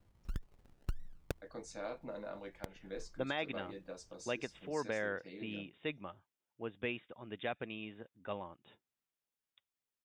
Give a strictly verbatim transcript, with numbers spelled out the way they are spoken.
The Magna, like its forebear, the Sigma, was based on the Japanese Galant.